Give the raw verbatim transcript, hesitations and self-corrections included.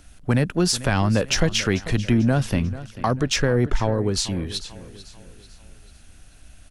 When it was found that treachery could do nothing, arbitrary power was used.